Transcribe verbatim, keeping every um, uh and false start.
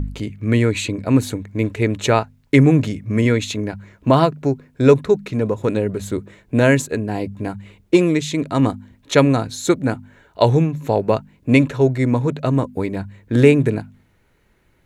ꯃꯤꯑꯣꯏꯁꯤꯡ ꯑꯃꯁꯨꯡ ꯅꯤꯡꯊꯦꯝꯆꯥ ꯏꯃꯨꯡꯒꯤ ꯃꯤꯑꯣꯏꯁꯤꯡꯅ ꯃꯍꯥꯛꯄꯨ ꯂꯧꯊꯣꯛꯈꯤꯅꯕ ꯍꯣꯠꯅꯔꯕꯁꯨ ꯅꯔꯁ ꯅꯥꯌꯛꯅ ꯏꯪ ꯂꯤꯁꯤꯡ ꯑꯃ ꯆꯝꯉꯥ ꯁꯨꯞꯅ ꯑꯍꯨꯝ ꯐꯥꯎꯕ ꯅꯤꯡꯊꯧꯒꯤ ꯃꯍꯨꯠ ꯑꯃ ꯑꯣꯏꯅ ꯂꯦꯡꯗꯅ